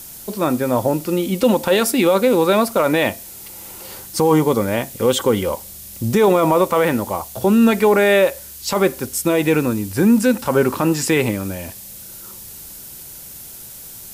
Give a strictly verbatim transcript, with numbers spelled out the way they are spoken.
ことなんていうのは本当にいともたやすいわけでございますからね。そういうことね。よしこいよ。で、お前まだ食べへんのか。こんだけ俺喋って繋いでるのに全然食べる感じせえへんよね。